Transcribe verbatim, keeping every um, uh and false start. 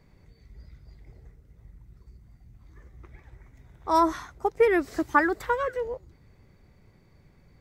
아, 커피를 발로 차가지고.